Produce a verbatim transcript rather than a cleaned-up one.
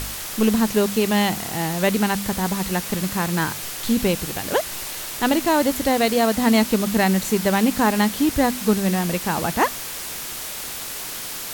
මුළු මහත් ලෝකයේම වැඩිමනත් කතා බහට ලක් කරන කාරණා කිහිපය පිළිබඳව ඇමරිකාව දෙසට වැඩි අවධානයක් යොමු කරන්නට සිද්ධ වන්නේ කාරණා කිහිපයක් ගොනු වෙනවා ඇමරිකාවට.